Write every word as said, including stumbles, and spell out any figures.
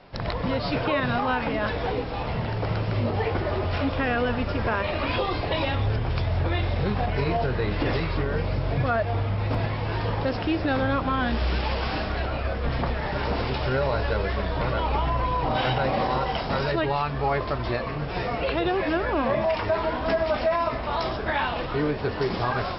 Yes, you can. I love you. Okay, I love you too. Bye. Whose keys are these? Are these yours? What? Those keys? No, they're not mine. I just realized I was in front of them. Are they blonde, are they like, blonde boy from Denton? I don't know. He was the free comic.